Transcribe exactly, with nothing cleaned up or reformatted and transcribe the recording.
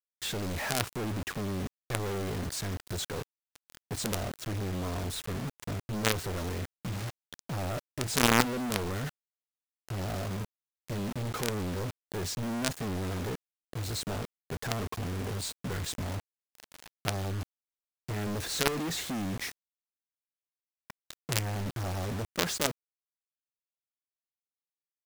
actually halfway between L A and San Francisco. It's about three hundred miles from, from north of L A. Mm-hmm. Uh, it's in the middle of nowhere. Um, in, in Coringo, there's nothing around it. There's a small, the town of Coringo is very small. Um, and the facility is huge. And uh, the first thought